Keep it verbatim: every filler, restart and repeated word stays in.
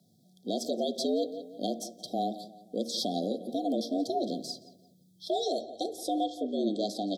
Let's get right to it. Let's talk with Charlotte about emotional intelligence. Charlotte, thanks so much for being a guest on the